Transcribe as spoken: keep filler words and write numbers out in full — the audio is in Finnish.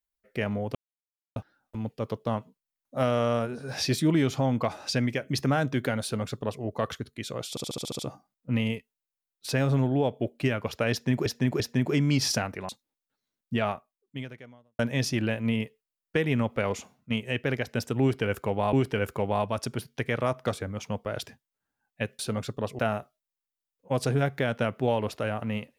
kaikkea muuta. Mutta tota, äh, siis Julius Honka, se mikä, mistä mä en tykännyt sen, onko se pelasi U kaksikymmentä-kisoissa, niin se ei osannut luopua kiekosta, ei, sitten, niin kuin, ei, sitten, niin kuin, ei, sitten, niin kuin, ei missään tilassa. Ja minkä takia mä otan tämän esille, niin pelinopeus, niin ei pelkästään sitten luistelet kovaa, luistelet kovaa, vaan että sä pystyt tekemään ratkaisuja myös nopeasti. Että silloin, kun sä pelas tämä, oot sä hyökkääjä tai puolustaja, niin